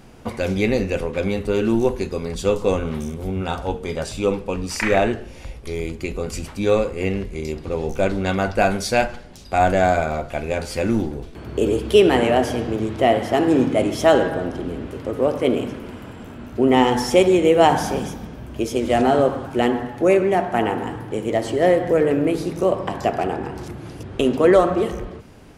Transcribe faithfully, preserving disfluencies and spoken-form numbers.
También el derrocamiento de Lugo, que comenzó con una operación policial eh, que consistió en eh, provocar una matanza para cargarse a Lugo. El esquema de bases militares ha militarizado el continente, porque vos tenés una serie de bases que es el llamado Plan Puebla-Panamá, desde la ciudad de Puebla en México hasta Panamá. En Colombia